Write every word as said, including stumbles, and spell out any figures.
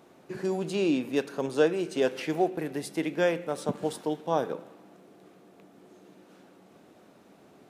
Иудеи в Ветхом Завете, от чего предостерегает нас апостол Павел?